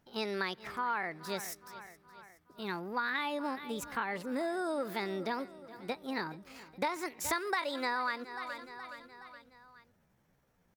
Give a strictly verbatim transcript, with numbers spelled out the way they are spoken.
in my car just, you know, why won't these cars move and don't, you know, doesn't somebody know I'm...